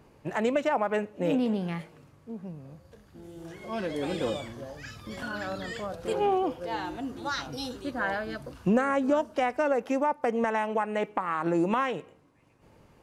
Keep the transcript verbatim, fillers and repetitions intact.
อันนี้ไม่ใช่ออกมาเป็นนี่นี่นี่ไงนายกแกก็เลยคิดว่าเป็นแมลงวันในป่าหรือไม่